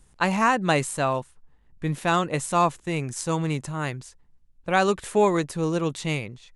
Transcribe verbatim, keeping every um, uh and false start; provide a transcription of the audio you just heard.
I had myself been found a soft thing so many times that I looked forward to a little change.